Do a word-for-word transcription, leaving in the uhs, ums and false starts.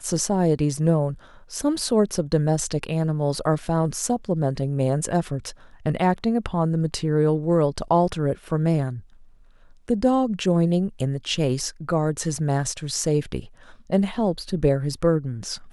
societies known, some sorts of domestic animals are found supplementing man's efforts and acting upon the material world to alter it for man. The dog joining in the chase guards his master's safety and helps to bear his burdens.